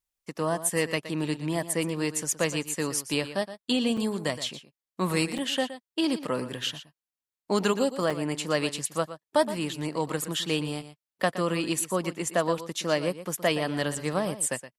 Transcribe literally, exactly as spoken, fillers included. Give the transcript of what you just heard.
Ситуация такими людьми оценивается с позиции успеха или неудачи, выигрыша или проигрыша. У другой половины человечества подвижный образ мышления, который исходит из того, что человек постоянно развивается